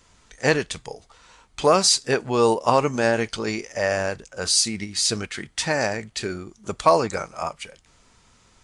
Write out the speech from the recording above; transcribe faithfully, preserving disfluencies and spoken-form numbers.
editable. Plus, it will automatically add a C D symmetry tag to the polygon object.